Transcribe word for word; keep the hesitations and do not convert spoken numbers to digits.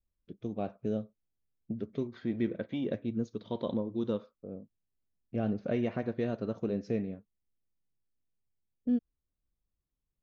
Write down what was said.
الدكتور بعد كده، الدكتور في بيبقى فيه أكيد نسبة خطأ موجودة في، يعني في أي حاجة فيها تدخل إنساني يعني.